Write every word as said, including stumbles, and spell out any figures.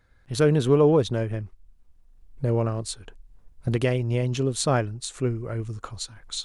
His owners will always know him." No one answered, and again the angel of silence flew over the Cossacks.